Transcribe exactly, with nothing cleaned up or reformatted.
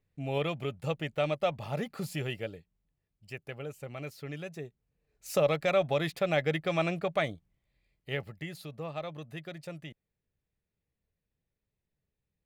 ମୋର ବୃଦ୍ଧ ପିତାମାତା ଭାରି ଖୁସି ହୋଇଗଲେ, ଯେତେବେଳେ ସେମାନେ ଶୁଣିଲେ ଯେ ସରକାର ବରିଷ୍ଠ ନାଗରିକମାନଙ୍କ ପାଇଁ ଏଫ୍.ଡି. ସୁଧ ହାର ବୃଦ୍ଧି କରିଛନ୍ତି।